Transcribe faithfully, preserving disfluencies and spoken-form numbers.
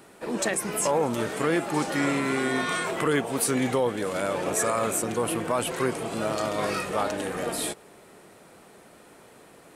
učesnici? Ovo mi je prvi put i prvi put sam i dobio, evo, sada sam došao baš prvi put na bavljenje već.